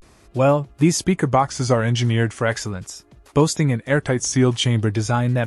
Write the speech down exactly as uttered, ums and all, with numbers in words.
Well, these speaker boxes are engineered for excellence, boasting an airtight sealed chamber design that